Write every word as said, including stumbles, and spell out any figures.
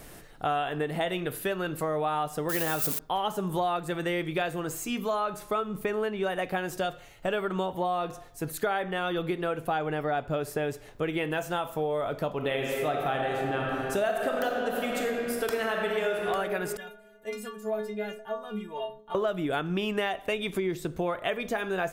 Uh, and then heading to Finland for a while. So we're gonna have some awesome vlogs over there. If you guys want to see vlogs from Finland, you like that kind of stuff, head over to Molt Vlogs, subscribe now, you'll get notified whenever I post those. But again, that's not for a couple days, for like five days from now. So that's coming up in the future. Still gonna have videos, all that kind of stuff. Thank you so much for watching, guys. I love you all. I love you. I mean that. Thank you for your support. Every time that I